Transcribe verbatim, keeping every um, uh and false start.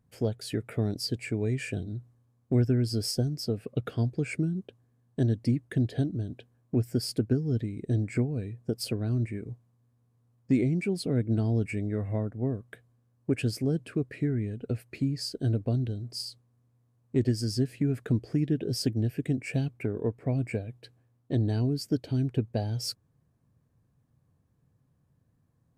flex your current situation, where there is a sense of accomplishment and a deep contentment with the stability and joy that surround you. The angels are acknowledging your hard work, which has led to a period of peace and abundance. It is as if you have completed a significant chapter or project, and now is the time to bask